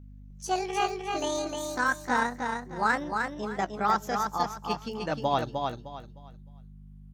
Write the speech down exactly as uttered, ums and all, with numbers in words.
Children playing soccer, one in the process of kicking the ball.